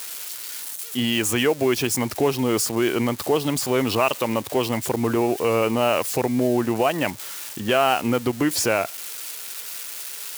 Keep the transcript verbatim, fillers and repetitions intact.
І зайобуючись над кожною над кожним своїм жартом, над кожним формулю... формулюванням, я не добився